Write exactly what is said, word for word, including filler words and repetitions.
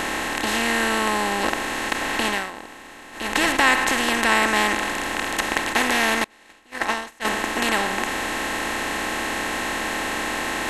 you, you know, you give back to the environment, and then you're also, you know,